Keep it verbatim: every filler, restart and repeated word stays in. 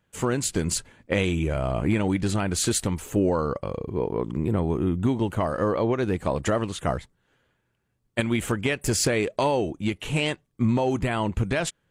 For instance, a uh, you know we designed a system for uh, you know Google car or, or what do they call it, driverless cars, and we forget to say, oh, you can't mow down pedestrians.